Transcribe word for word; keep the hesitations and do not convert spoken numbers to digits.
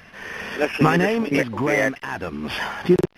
Listen, My name is Graham Adams. Do you